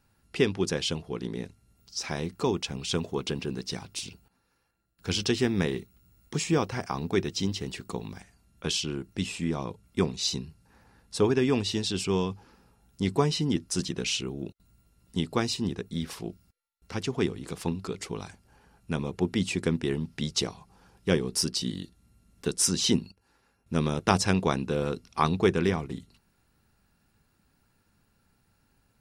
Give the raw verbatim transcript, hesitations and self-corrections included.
遍布在生活里面，才构成生活真正的价值。可是这些美不需要太昂贵的金钱去购买，而是必须要用心。所谓的用心是说，你关心你自己的食物，你关心你的衣服，它就会有一个风格出来。那么不必去跟别人比较，要有自己的自信。那么大餐馆的昂贵的料理，